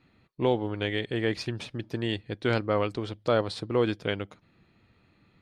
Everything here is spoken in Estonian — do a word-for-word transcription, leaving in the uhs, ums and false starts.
Loobumine ei käiks ilmselt mitte nii, et ühel päeval tõuseb taevasse piloodita lennuk.